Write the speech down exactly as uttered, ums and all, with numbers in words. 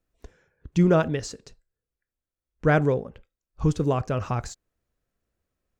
Do not miss it. Brad Rowland, host of Locked On Hawks.